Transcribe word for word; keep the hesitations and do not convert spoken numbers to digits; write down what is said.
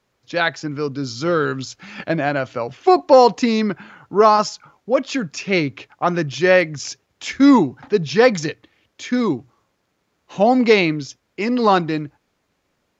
Jacksonville deserves an N F L football team. Ross, what's your take on the Jags two, the Jagsit two home games in London